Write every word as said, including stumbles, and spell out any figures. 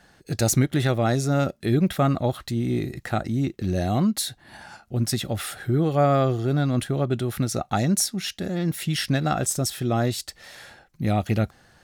dass möglicherweise irgendwann auch die K I lernt und sich auf Hörerinnen und Hörerbedürfnisse einzustellen, viel schneller als das vielleicht ja, Redakteure